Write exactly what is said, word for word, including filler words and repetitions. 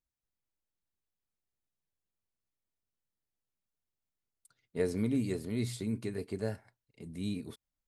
يا زميلي يا زميلي شيرين كده كده دي